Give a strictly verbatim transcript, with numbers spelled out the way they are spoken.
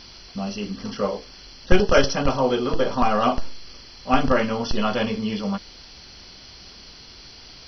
Nice even control. Fiddle players tend to hold it a little bit higher up. I'm very naughty and I don't even use all my